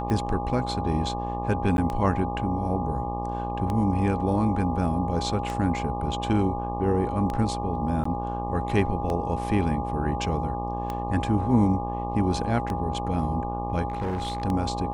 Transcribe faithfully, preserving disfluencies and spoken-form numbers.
His perplexities had been imparted to Marlborough, to whom he had long been bound by such friendship as two very unprincipled men are capable of feeling for each other, and to whom he was afterwards bound by close domestic